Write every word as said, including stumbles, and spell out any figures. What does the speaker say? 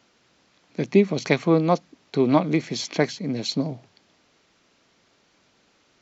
the thief was careful not to not leave his tracks in the snow